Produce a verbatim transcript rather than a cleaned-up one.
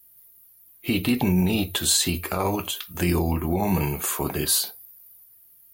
He didn't need to seek out the old woman for this.